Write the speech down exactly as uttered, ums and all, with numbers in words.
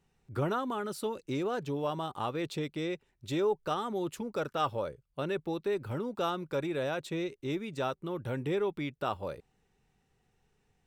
ઘણા માણસો એવા જોવામાં આવે છે કે, જેઓ કામ ઓછું કરતા હોય, અને પોતે ઘણું કામ કરી રહ્યા છે એવી જાતનો ઢંઢેરો પીટતા હોય.